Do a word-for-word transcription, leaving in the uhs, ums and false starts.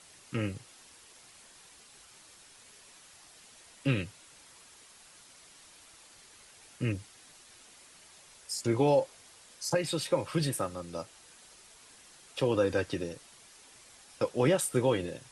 うん。うん。うん。すご。最初しかも富士山なんだ。兄弟だけで。親すごいね。